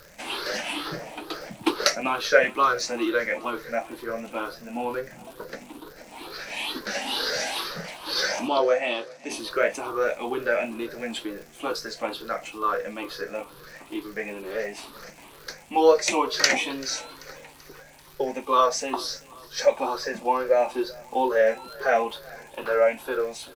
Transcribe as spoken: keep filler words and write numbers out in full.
a nice shaved line so that you don't get woken up if you're on the birds in the morning. And while we're here, this is great to have a, a window underneath the windscreen that floods this place with natural light and makes it look even bigger than it is. More storage solutions, all the glasses, shot glasses, wine glasses, all here held in their own fiddles.